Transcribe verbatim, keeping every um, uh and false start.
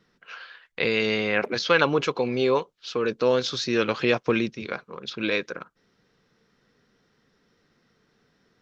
Eh, resuena mucho conmigo, sobre todo en sus ideologías políticas, ¿no? En su letra.